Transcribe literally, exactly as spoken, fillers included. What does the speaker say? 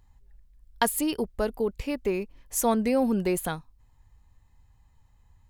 ਅਸੀਂ ਉਪਰ ਕੋਠੇ ਤੇ ਸੌਂਦਿਓ ਹੁੰਦੇ ਸਾਂ.